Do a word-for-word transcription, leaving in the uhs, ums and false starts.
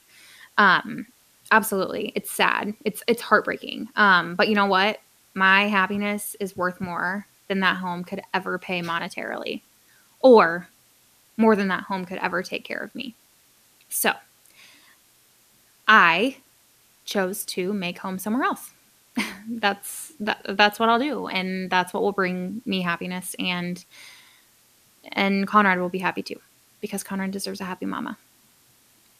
Um, absolutely. It's sad. It's, it's heartbreaking. Um, but you know what? My happiness is worth more than that home could ever pay monetarily, or more than that home could ever take care of me. So I chose to make home somewhere else. that's, that, that's what I'll do. And that's what will bring me happiness. And, and Conrad will be happy too, because Conrad deserves a happy mama.